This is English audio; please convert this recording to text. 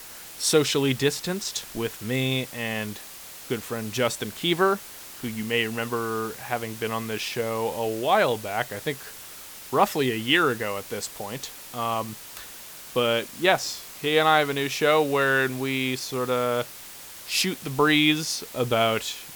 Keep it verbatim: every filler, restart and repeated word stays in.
socially distanced with me and good friend Justin Kiever, who you may remember having been on this show a while back, I think roughly a year ago at this point. Um, but yes, he and I have a new show where we sort of shoot the breeze about